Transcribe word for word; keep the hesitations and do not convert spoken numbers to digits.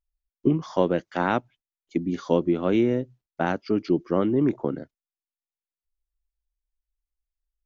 اون خواب قبل که بیخوابی‌های بعد رو جبران نمی‌کنه.